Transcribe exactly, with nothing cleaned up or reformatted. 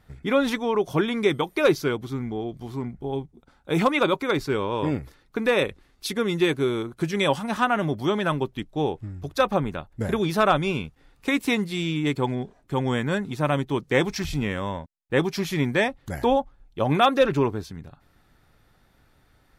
이런 식으로 걸린 게 몇 개가 있어요. 무슨 뭐 무슨 뭐 혐의가 몇 개가 있어요. 음. 근데 지금 이제 그 그 중에 하나는 뭐 무혐의 난 것도 있고 음. 복잡합니다. 네. 그리고 이 사람이 케이티엔지의 경우 경우에는 이 사람이 또 내부 출신이에요. 내부 출신인데 네. 또 영남대를 졸업했습니다.